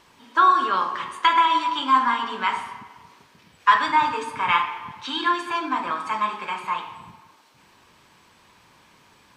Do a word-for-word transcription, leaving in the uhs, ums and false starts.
東洋勝田台行きが参ります。危ないですから黄色い線までお下がりください。